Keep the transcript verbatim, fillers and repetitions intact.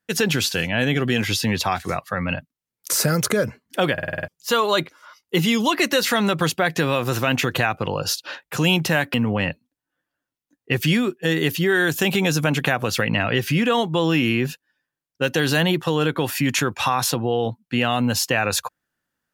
it's interesting. I think it'll be interesting to talk about for a minute. Sounds good. Okay. So like, if you look at this from the perspective of a venture capitalist, clean tech can win. If you if you're thinking as a venture capitalist right now, if you don't believe that there's any political future possible beyond the status quo,